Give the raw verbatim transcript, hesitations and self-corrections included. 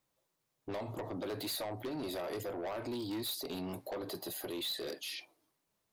Non-probability sampling is however widely used in qualitative research.